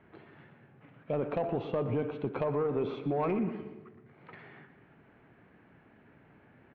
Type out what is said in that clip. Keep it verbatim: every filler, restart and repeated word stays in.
Got a couple subjects to cover this morning.